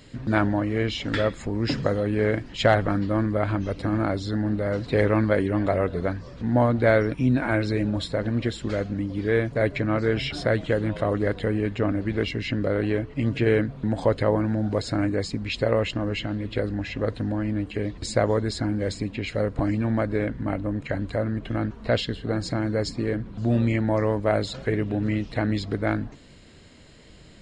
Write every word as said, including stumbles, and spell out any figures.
نمایش و فروش برای شهروندان و هموطنان عزیزمون در تهران و ایران قرار دادن. ما در این عرضه مستقیمی که صورت میگیره در کنارش سعی کردیم فعالیت‌های جانبی داشته باشیم برای اینکه مخاطبانمون با صنایع‌دستی بیشتر آشنا بشن. یکی از مشکلات ما اینه که سواد صنایع‌دستی کشور پایین اومده، مردم کمتر میتونن تشخیص بدن صنایع‌دستی بومی ما رو و از غیر بومی تمیز بدن.